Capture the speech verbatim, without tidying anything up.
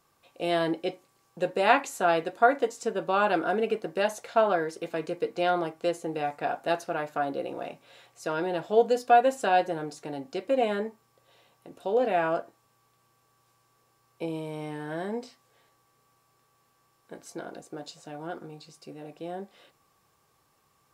And it the back side, the part that's to the bottom, I'm going to get the best colors if I dip it down like this and back up. That's what I find anyway. So I'm going to hold this by the sides and I'm just going to dip it in and pull it out. And that's not as much as I want. Let me just do that again.